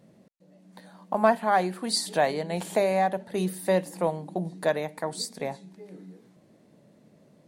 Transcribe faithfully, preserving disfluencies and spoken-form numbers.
Ond mae rhai rhwystrau yn eu lle ar y prif ffyrdd rhwng Hwngari ac Awstria.